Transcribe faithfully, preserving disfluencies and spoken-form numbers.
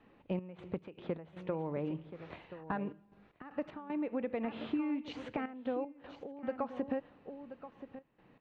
in this particular story. Um, at the time, it would have been a huge scandal. All the gossipers, all the gossipers